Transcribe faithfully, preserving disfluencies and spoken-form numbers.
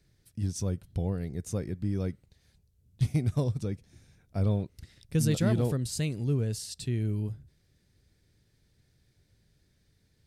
it's like boring. It's like, it'd be like, you know, it's like, I don't. Because they travel from Saint Louis to